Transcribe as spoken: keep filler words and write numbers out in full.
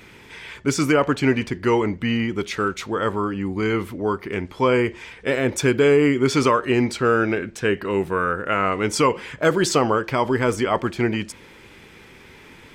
This is the opportunity to go and be the church wherever you live, work, and play. And today, this is our intern takeover. Um, and so every summer, Calvary has the opportunity to